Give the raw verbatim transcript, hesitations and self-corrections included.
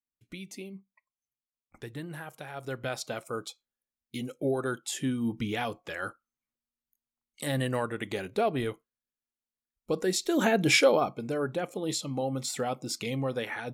B team. They didn't have to have their best effort in order to be out there and in order to get a W, but they still had to show up, and there were definitely some moments throughout this game where they had